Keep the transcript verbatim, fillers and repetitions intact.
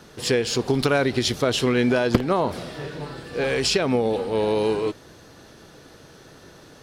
Se sono contrari che si facciano le indagini, no, eh, siamo... Oh,